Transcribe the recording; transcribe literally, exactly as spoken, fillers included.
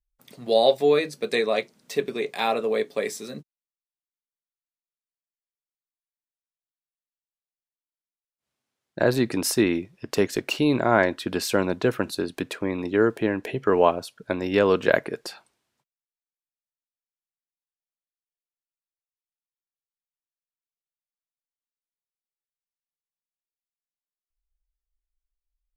wall voids, but they like typically out of the way places. And as you can see, it takes a keen eye to discern the differences between the European paper wasp and the yellow jacket.